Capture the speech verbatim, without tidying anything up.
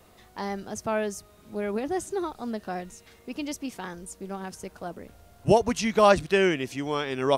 Um, as far as we're aware, that's not on the cards. We can just be fans. We don't have to collaborate. What would you guys be doing if you weren't in a rock